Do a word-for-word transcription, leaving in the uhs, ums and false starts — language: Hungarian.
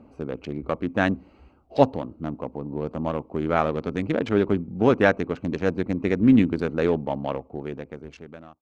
szövetségi kapitány. Haton nem kapott gólt a marokkói válogatott. Én kíváncsi vagyok, hogy volt játékosként és edzőként téged mi nyűgözött le jobban Marokkó védekezésében.